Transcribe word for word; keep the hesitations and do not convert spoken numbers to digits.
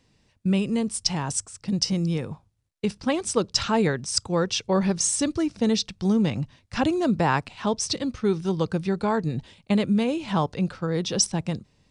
Maintenance tasks continue. If plants look tired, scorched, or have simply finished blooming, cutting them back helps to improve the look of your garden, and it may help encourage a second